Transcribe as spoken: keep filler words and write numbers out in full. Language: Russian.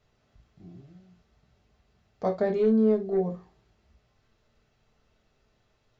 покорение гор